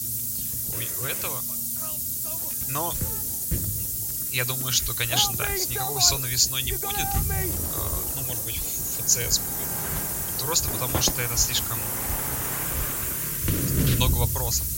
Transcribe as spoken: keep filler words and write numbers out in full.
Ой, у этого. Но я думаю, что, конечно, да, никакого Сона весной не будет. Ну, может быть, в ФЦС будет. Просто потому, что это слишком много вопросов.